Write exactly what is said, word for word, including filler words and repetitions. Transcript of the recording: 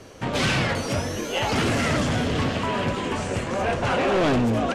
Ayun.